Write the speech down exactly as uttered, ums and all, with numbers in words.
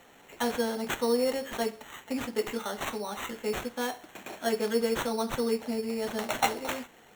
as an exfoliator, because I think it's a bit too harsh to wash your face with that, like every day, so once a week maybe as an exfoliator.